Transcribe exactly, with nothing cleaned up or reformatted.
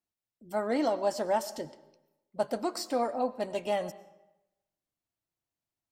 Varela was arrested, but the bookstore opened again.